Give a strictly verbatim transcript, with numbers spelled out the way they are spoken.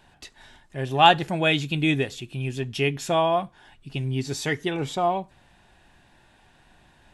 There's a lot of different ways you can do this. You can use a jigsaw. You can use a circular saw.